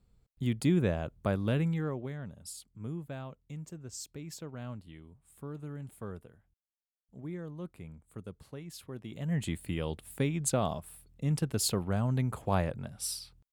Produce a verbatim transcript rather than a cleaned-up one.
You do that by letting your awareness move out into the space around you further and further. We are looking for the place where the energy field fades off into the surrounding quietness.